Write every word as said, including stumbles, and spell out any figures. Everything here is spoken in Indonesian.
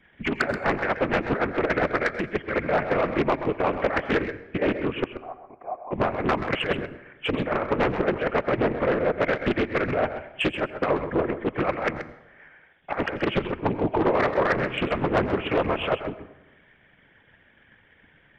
Juga ada pengaturan terhadap aktivitas terendah dalam lima puluh tahun terakhir, yaitu tiga koma enam persen. Sementara pengaturan jangka panjang terhadap aktivitas terendah sejak tahun dua ribu delapan. Angka tersebut mengukur orang-orang yang sudah menganggur selama satu